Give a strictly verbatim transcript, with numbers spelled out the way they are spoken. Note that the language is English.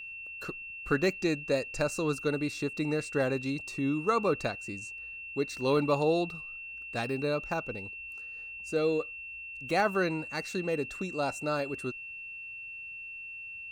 c- predicted that Tesla was going to be shifting their strategy to robo-taxis, which, lo and behold, that ended up happening. So Gavin actually made a tweet last night, which was